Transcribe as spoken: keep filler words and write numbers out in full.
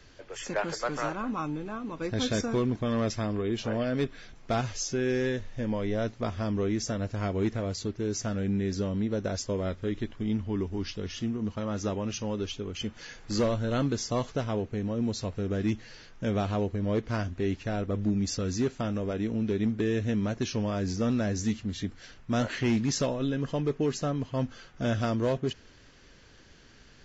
سپاسگزارم، ممنونم آقای پاکزاد. تشکر میکنم از همراهی شما امیر. بحث حمایت و همراهی صنعت هوایی توسط صنایع نظامی و دستاوردهایی که تو این هول و هوش داشتیم رو میخوایم از زبان شما داشته باشیم. ظاهرا به ساخت هواپیمای مسافربری و هواپیمای پهن پیکر و بومی سازی فناوری اون داریم به همت شما عزیزان نزدیک میشیم. من خیلی سوال نمیخوام بپرسم، میخوام همراه بشم.